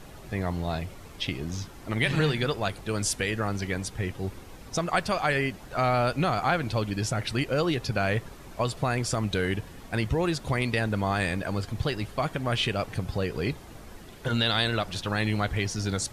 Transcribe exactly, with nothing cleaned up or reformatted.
I think I'm like, cheers. And I'm getting really good at like doing speed runs against people. Some I told I uh no, I haven't told you this actually. Earlier today, I was playing some dude and he brought his queen down to my end and was completely fucking my shit up completely. And then I ended up just arranging my pieces in a